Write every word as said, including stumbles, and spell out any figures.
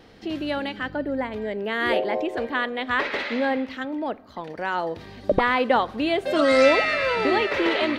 ทีเดียวนะคะก็ดูแลเงินง่ายและที่สำคัญนะคะเงินทั้งหมดของเราได้ดอกเบี้ยสูงด้วย ที เอ็ม